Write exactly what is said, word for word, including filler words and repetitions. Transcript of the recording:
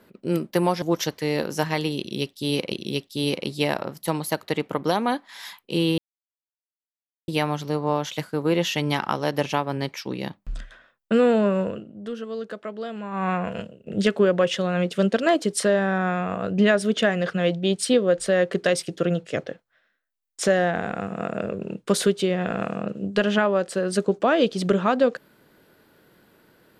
ти можеш влучити взагалі, які, які є в цьому секторі проблеми, і є, можливо, шляхи вирішення, але держава не чує. Ну, дуже велика проблема, яку я бачила навіть в інтернеті, це для звичайних навіть бійців, це китайські турнікети. Це, по суті, держава це закупає якісь бригади